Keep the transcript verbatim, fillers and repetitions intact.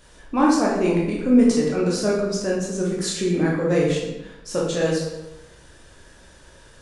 Might, I think, be permitted under circumstances of extreme aggravation, such as